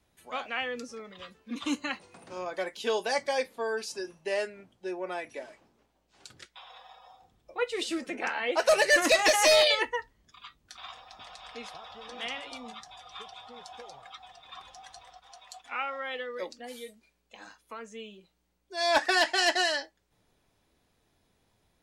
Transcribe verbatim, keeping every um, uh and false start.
Oh, now you're in the zone again. Oh, I gotta kill that guy first, and then the one-eyed guy. Why'd you shoot the guy? I thought I could skip the scene! He's mad at you. Alright, alright, oh. Now you're... Ah, fuzzy.